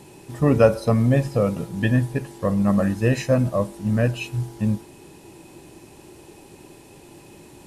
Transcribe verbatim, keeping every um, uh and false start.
True that some methods benefit from normalization of images in